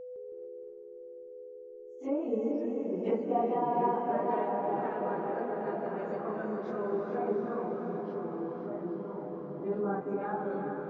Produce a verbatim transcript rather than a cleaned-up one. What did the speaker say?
Demasiado.